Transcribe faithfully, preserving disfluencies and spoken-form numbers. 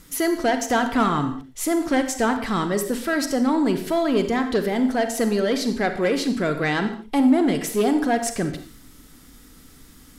Simplex dot com. Simplex dot com is the first and only fully adaptive N C L E X simulation preparation program and mimics the N C L E X comp-